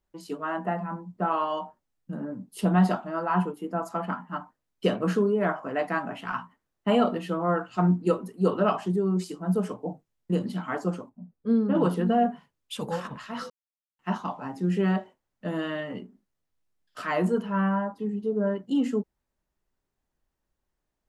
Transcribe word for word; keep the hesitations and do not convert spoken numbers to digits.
喜欢带他们到嗯全班小朋友拉出去到操场上捡个树叶回来干个啥。还有的时候他们有有的老师就喜欢做手工，领着小孩做手工。嗯，所以我觉得手工还好还好吧，就是呃孩子他就是这个艺术